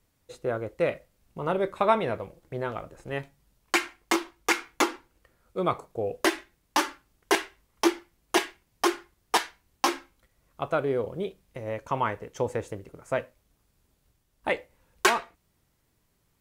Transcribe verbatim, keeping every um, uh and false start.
してあげて、まあ、なるべく鏡なども見ながらですね、うまくこう当たるように、えー、構えて調整してみてください。はい。